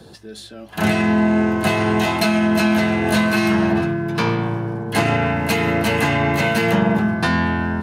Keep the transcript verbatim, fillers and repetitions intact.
is this, so.